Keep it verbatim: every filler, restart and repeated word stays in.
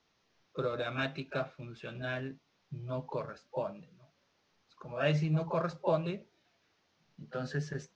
programática funcional no corresponde, ¿no? Como va a decir no corresponde, entonces